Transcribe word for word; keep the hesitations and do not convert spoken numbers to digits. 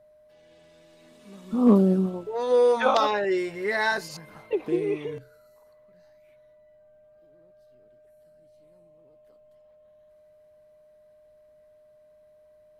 Oh, oh my gosh. Damn.